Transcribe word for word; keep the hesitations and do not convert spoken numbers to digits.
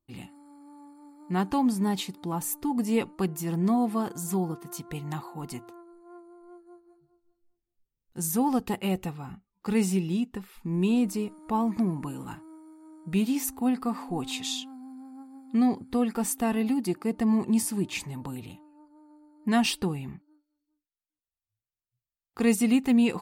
На том, значит, пласту, где Поддернова золото теперь находит. Золота этого, крозелитов, меди полно было. Бери сколько хочешь. Ну, только старые люди к этому не свычны были. На что им? Крозелитами